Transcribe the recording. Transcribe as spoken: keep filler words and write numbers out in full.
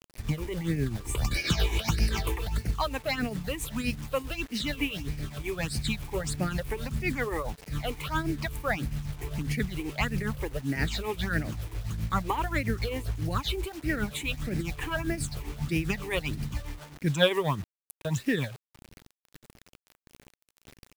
In the news. On the panel this week, Philippe Joly, U S chief correspondent for Le Figaro, and Tom DeFrank, contributing editor for the National Journal. Our moderator is Washington bureau chief for The Economist, David Redding. Good day, everyone. And here